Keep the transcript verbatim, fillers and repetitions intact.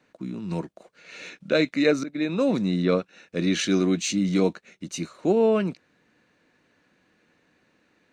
норку. «Дай-ка я загляну в нее», — решил ручеек, и тихонько